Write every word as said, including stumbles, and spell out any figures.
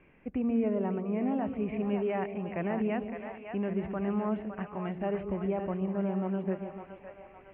Siete y media de la mañana, las seis y media en Canarias, y nos disponemos a comenzar este día poniéndolo en manos de Dios.